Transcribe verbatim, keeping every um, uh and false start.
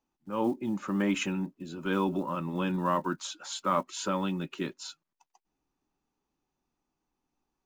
No information is available on when Roberts stopped selling the kits.